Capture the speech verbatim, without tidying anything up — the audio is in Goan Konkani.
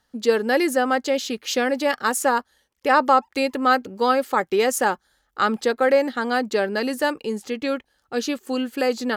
जर्नलिजमाचें शिक्षण जें आसा त्या बाबतींत मात गोंय फाटीं आसा आमच्या कडेन हांगा जर्नलिजम इन्स्टिट्यूट अशी फूल फ्लेज ना